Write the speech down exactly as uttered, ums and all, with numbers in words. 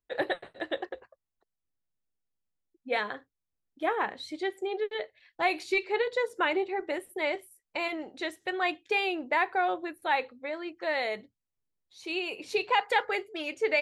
Yeah. Yeah, she just needed it. Like, she could have just minded her business and just been like, dang, that girl was like really good. She she kept up with me today